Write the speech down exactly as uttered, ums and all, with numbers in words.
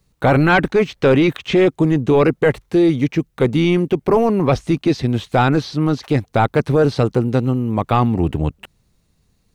کرناٹکٕچ تٲریخ چھےٚ کُنہِ دورٕ پٮ۪ٹھ تہٕ یہِ چھُ قدیم تہٕ پرٛون وسطی کِس ہندوستانَس منٛز کینٛہہ طاقتور سلطنتن ہُنٛد مقام روٗدمُت۔